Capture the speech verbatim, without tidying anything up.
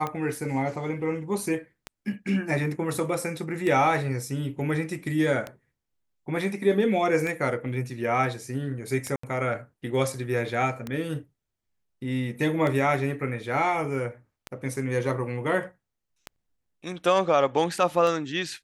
conversando lá, eu tava lembrando de você. A gente conversou bastante sobre viagens, assim, e como a gente cria, como a gente cria memórias, né, cara, quando a gente viaja, assim. Eu sei que você é um cara que gosta de viajar também. E tem alguma viagem aí planejada? Tá pensando em viajar para algum lugar? Então, cara, bom que você tá falando disso,